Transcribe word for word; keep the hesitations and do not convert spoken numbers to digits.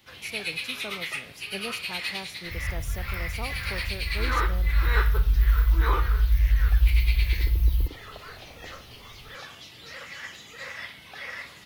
Saving to some listeners. In this podcast, we discuss sexual assault, torture, race, and...